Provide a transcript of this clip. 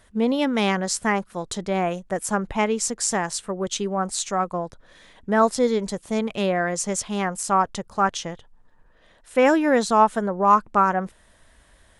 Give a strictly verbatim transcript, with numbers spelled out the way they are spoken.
Many a man is thankful today that some petty success for which he once struggled melted into thin air as his hand sought to clutch it. Failure is often the rock bottom